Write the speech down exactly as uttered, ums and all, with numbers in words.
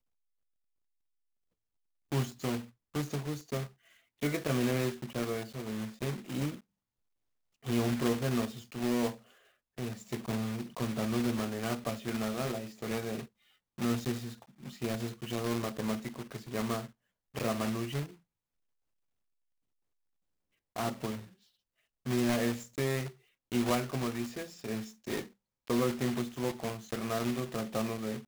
Justo, justo, justo. Creo que también había escuchado eso de Nassim y, y un profe nos estuvo este, con- contando de manera apasionada la historia de, no sé si, escu- si has escuchado un matemático que se llama Ramanujan. Ah, pues, mira, este, igual como dices, este, todo el tiempo estuvo consternando, tratando de